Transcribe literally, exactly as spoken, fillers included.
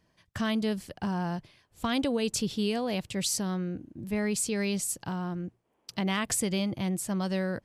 kind of uh, find a way to heal after some very serious um, an accident and some other